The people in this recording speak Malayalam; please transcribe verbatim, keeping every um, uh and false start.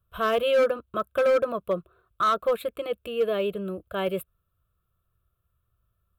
ഭാര്യയോടും മക്കളോടുമൊപ്പം ആഘോഷത്തിനെത്തിയതായിരുന്നു കാര്യസ്ഥൻ.